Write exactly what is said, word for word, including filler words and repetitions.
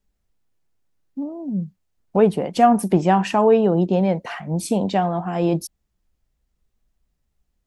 嗯，我也觉得这样子比较稍微有一点点弹性，这样的话也